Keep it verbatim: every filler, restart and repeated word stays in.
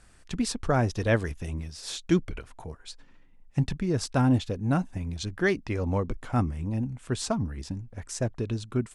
To be surprised at everything is stupid, of course, and to be astonished at nothing is a great deal more becoming and, for some reason, accepted as good